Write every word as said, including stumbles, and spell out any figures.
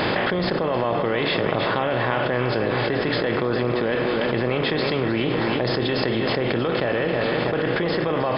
Principle of Operation, of how that happens and the physics that goes into it, is an interesting read. I suggest that you take a look at it. But the principle of